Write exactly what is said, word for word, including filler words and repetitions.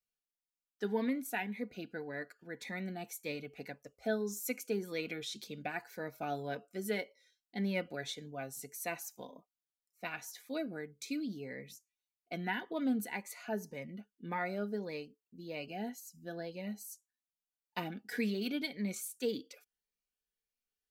The woman signed her paperwork, returned the next day to pick up the pills. Six days later, she came back for a follow-up visit, and the abortion was successful. Fast forward two years, and that woman's ex-husband, Mario Villegas, Villegas um, created an estate